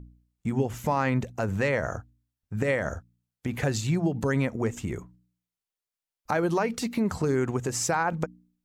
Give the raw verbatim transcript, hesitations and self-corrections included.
You will find a there, there, because you will bring it with you. I would like to conclude with a sad but